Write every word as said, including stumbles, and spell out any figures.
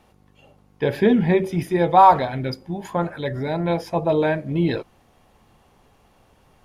Der Film hält sich sehr vage an das Buch von Alexander Sutherland Neill.